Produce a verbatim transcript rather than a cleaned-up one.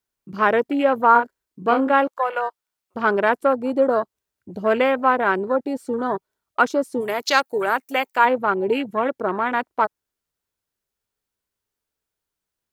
भारतीय वाग, बंगाल कोलो, भांगराचो गीदडो, धोले वा रानवटी सुणो अशे सुण्याच्या कुळांतले कांय वांगडीय व्हड प्रमाणांत पातळ.